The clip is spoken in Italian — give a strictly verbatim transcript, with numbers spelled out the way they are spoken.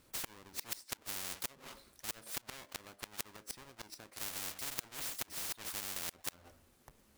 Fuori si stupendo e affidò alla Congregazione dei Sacri Riti la lui stessa fondata.